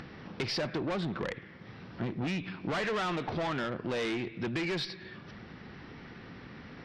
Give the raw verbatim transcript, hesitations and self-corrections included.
except it wasn't great. Right? We, right around the corner lay the biggest